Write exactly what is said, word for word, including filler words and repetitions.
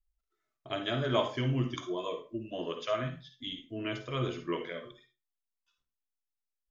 Añade la opción multijugador, un modo challenge y un extra desbloqueable.